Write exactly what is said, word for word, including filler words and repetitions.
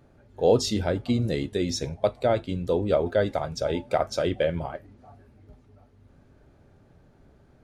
嗰次喺堅尼地城北街見到有雞蛋仔格仔餅賣